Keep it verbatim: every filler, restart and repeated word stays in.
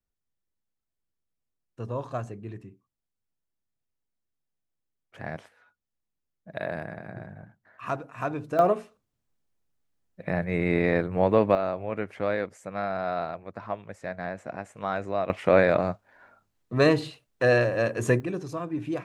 تتوقع سجلت ايه؟ مش عارف. آه حابب حابب تعرف؟ يعني الموضوع بقى مرعب شوية، بس أنا متحمس يعني، عايز حاسس إن أنا عايز أعرف شوية. اه ماشي. آه آه، سجلت يا صاحبي في